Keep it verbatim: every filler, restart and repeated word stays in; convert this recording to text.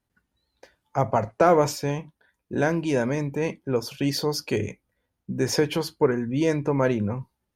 apartábase lánguidamente los rizos que, deshechos por el viento marino